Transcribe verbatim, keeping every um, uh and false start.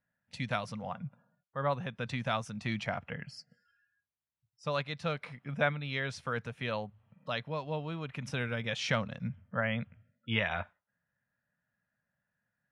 two thousand one. We're about to hit the two thousand two chapters. So, like, it took that many years for it to feel like what what we would consider, I guess, shonen, right? Yeah.